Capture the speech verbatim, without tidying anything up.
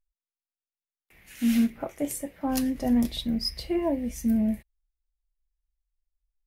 I'm going to pop this upon dimensionals two. I'll use some more